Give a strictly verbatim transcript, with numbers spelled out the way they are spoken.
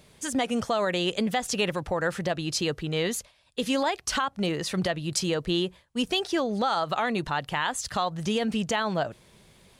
This is Megan Cloherty, investigative reporter for W T O P News. If you like top news from W T O P, we think you'll love our new podcast called the D M V Download.